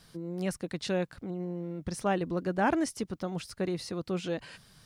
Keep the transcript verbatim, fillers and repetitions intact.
Несколько человек прислали благодарности, потому что, скорее всего, тоже